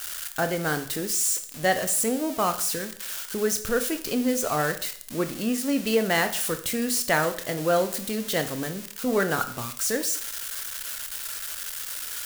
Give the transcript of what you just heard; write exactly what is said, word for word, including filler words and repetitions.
Adeimantus that a single boxer who was perfect in his art would easily be a match for two stout and well-to-do gentlemen who were not boxers?